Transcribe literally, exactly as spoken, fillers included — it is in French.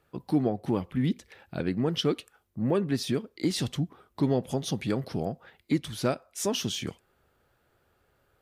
comment courir plus vite avec moins de chocs, moins de blessures et surtout comment prendre son pied en courant et tout ça sans chaussures.